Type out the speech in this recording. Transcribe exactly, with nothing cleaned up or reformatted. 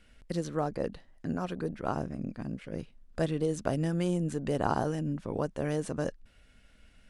It is rugged and not a good driving country, but it is by no means a bit island for what there is of it.